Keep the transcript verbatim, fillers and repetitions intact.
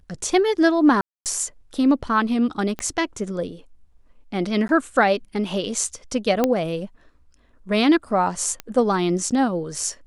A timid little mouse came upon him unexpectedly, and in her fright and haste to get away, ran across the lion's nose.